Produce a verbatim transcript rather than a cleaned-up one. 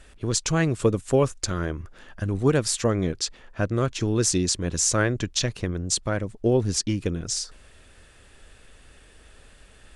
He was trying for the fourth time, and would have strung it had not Ulysses made a sign to check him in spite of all his eagerness.